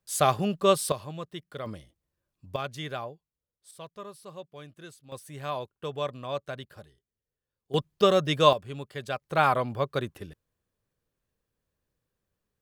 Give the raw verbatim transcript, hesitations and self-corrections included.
ଶାହୁଙ୍କ ସହମତି କ୍ରମେ, ବାଜି ରାଓ ସତର ଶହ ପଇଁତିରିଶ ମସିହା ଅକ୍ଟୋବର ନଅ ତାରିଖରେ ଉତ୍ତର ଦିଗ ଅଭିମୁଖେ ଯାତ୍ରା ଆରମ୍ଭ କରିଥିଲେ ।